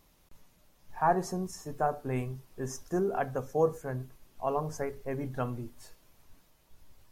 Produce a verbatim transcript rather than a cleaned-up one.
Harrison's sitar playing is still at the forefront alongside heavy drum beats.